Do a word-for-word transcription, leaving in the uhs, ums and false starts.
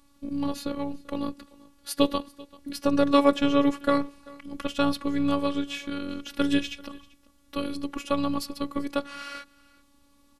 masę o ponad sto ton. Standardowa ciężarówka, upraszczając, powinna ważyć czterdzieści ton. To jest dopuszczalna masa całkowita.